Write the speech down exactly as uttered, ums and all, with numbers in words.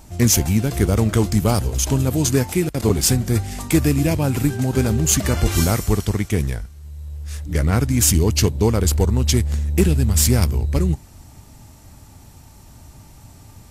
Enseguida quedaron cautivados con la voz de aquel adolescente que deliraba al ritmo de la música popular puertorriqueña. Ganar dieciocho dólares por noche era demasiado para un